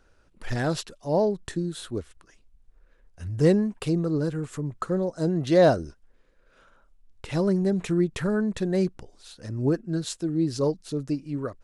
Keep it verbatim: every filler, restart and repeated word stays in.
passed all too swiftly. And then came a letter from Colonel Angel, telling them to return to Naples and witness the results of the eruption.